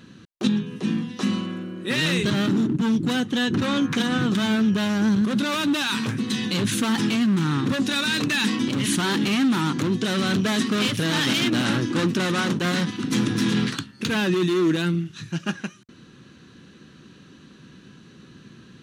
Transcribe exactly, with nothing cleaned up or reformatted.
Ehi! Un quattro contrabanda. Contrabanda! E fa Ema. Contrabanda! E fa Ema. Contrabanda, contrabanda, contrabanda. Radio Lliure.